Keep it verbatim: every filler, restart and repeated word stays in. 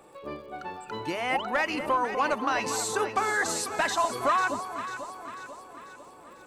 Get ready for one of my super special frog...